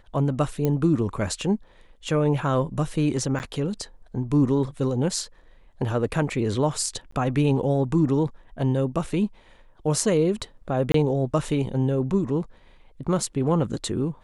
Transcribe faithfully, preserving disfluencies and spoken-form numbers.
on the Buffy and Boodle question, showing how Buffy is immaculate and Boodle villainous, and how the country is lost by being all Boodle and no Buffy, or saved by being all Buffy and no Boodle. It must be one of the two,